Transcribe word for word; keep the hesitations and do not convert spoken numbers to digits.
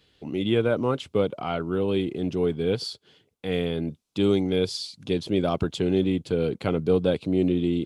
media that much, but I really enjoy this, and doing this gives me the opportunity to kind of build that community